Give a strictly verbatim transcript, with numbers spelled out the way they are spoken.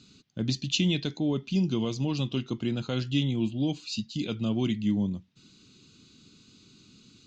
Обеспечение такого пинга возможно только при нахождении узлов в сети одного региона.